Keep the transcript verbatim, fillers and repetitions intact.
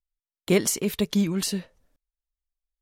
Gældseftergivelse.